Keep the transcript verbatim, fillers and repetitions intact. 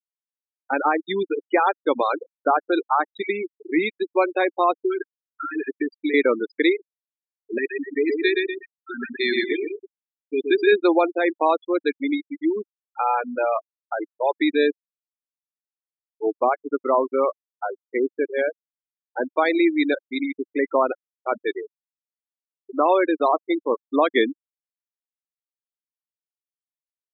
and I use a cat command that will actually read this one-time password and display it on the screen. Let it paste it and save it. So this is the one-time password that we need to use, and uh, I'll copy this, go back to the browser, I'll paste it here, and finally we, we need to click on continue. Now it is asking for plugins.